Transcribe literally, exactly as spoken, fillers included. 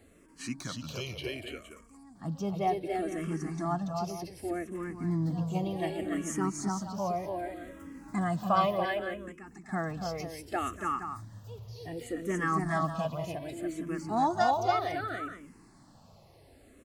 She kept a day job. I did that I did because that I had a daughter to support, and in the beginning I had myself to support, and I finally got the courage to stop. And I said, then I'll help myself. But all that time,